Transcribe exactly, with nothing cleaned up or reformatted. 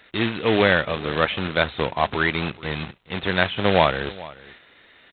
is aware of the Russian vessel operating in international waters